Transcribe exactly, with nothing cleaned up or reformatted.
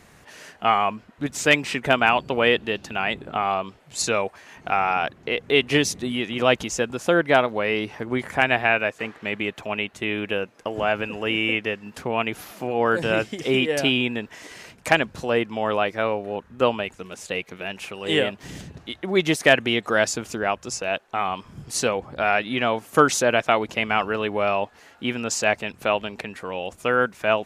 Um, things should come out the way it did tonight. Um, so uh, it, it just, you, you, like you said, the third got away. We kind of had, I think, maybe a twenty-two to eleven lead and twenty-four to eighteen, yeah. and kind of played more like, oh, well, they'll make the mistake eventually. Yeah. And we just got to be aggressive throughout the set. Um, so, uh, you know, first set I thought we came out really well. Even the second felt in control. Third felt